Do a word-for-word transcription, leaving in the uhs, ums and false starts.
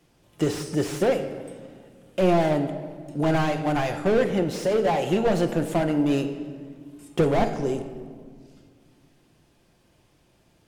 this this thing. And when I when I heard him say that, he wasn't confronting me directly.